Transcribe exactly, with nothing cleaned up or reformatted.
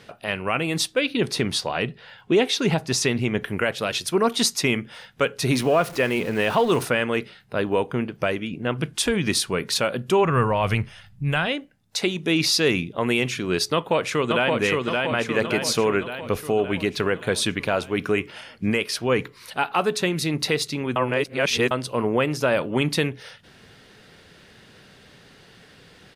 and running. And speaking of Tim Slade, we actually have to send him a congratulations. Well, not just Tim, but to his wife, Danny, and their whole little family. They welcomed baby number two this week. So a daughter arriving. Name? T B C on the entry list. Not quite sure of the name there. Sure the name. Maybe sure that gets sorted sure before we get to Repco Supercars Weekly next week. Uh, other teams in testing with on Wednesday at Winton.